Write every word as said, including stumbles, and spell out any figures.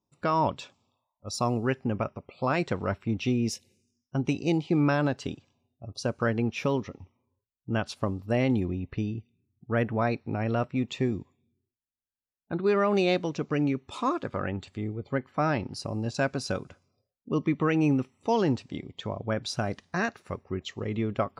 God, a song written about the plight of refugees and the inhumanity of separating children. And that's from their new E P, Red, White, and I Love You Too. And we were only able to bring you part of our interview with Rick Fiennes on this episode. We'll be bringing the full interview to our website at folk roots radio dot